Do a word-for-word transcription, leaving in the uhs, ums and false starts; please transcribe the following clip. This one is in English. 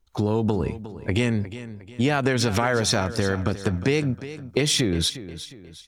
globally. Again, yeah, there's a virus out there, but the big issues